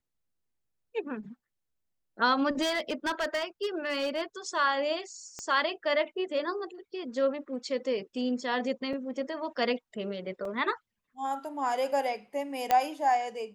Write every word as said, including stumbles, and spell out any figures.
हम्म। अ, मुझे इतना पता है कि मेरे तो सारे सारे करेक्ट ही थे ना, मतलब कि जो भी पूछे थे, तीन चार जितने भी पूछे थे वो करेक्ट थे मेरे तो, है ना। हाँ तुम्हारे करेक्ट थे, मेरा ही शायद एक